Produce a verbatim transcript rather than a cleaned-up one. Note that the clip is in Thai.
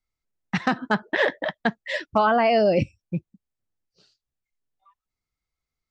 เพราะอะไรเอ่ย